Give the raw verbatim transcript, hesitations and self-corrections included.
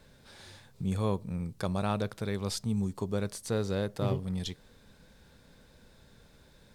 mýho kamaráda, který vlastní můj koberec tečka cé zet a hmm. oni říkají,